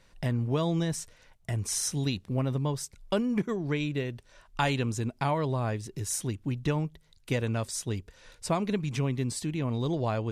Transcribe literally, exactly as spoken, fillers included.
and wellness and sleep. One of the most underrated items in our lives is sleep. We don't get enough sleep. So I'm going to be joined in studio in a little while with